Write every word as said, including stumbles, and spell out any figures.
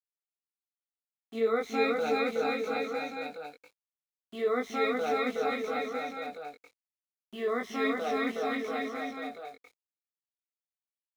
Europhobic. Europhobic. Europhobic.